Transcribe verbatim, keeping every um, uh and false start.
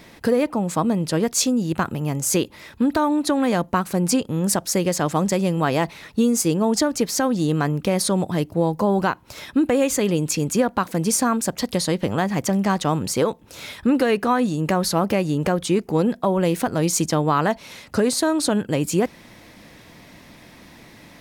佢哋一共訪問咗一千二百名人士，咁當中咧有百分之五十四嘅受訪者認為啊，現時澳洲接收移民嘅數目係過高噶，咁比起四年前只有百分之三十七嘅水平咧，係增加咗唔少。咁據該研究所嘅研究主管奧利弗女士就話咧，佢相信嚟自一